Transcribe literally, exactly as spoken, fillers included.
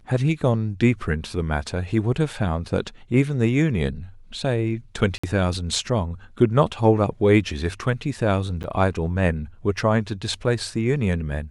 Had he gone deeper into the matter, he would have found that even the union, say twenty thousand strong, could not hold up wages if twenty thousand idle men were trying to displace the union men.